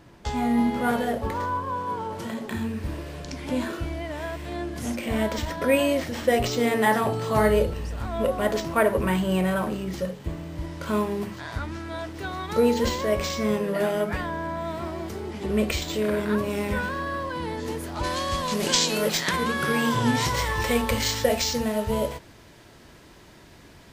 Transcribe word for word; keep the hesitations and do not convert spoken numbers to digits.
and product. But, um, yeah. Okay, I just breathe perfection. I don't part it. I just part it with my hand. I don't use a comb. Breathe perfection, rub the mixture in there. Make sure it's pretty greased. Take a section of it.